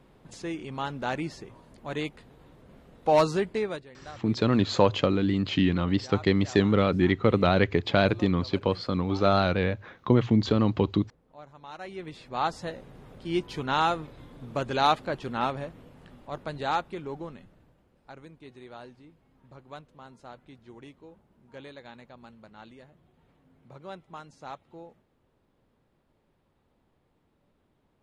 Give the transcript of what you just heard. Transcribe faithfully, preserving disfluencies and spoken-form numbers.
Funzionano i social lì in Cina, visto che mi sembra di ricordare che certi non si possano usare, come funziona un po' tutto. बदलाव का चुनाव है और पंजाब के लोगों ने अरविंद केजरीवाल जी भगवंत मान साहब की जोड़ी को गले लगाने का मन बना लिया है। भगवंत मान साहब को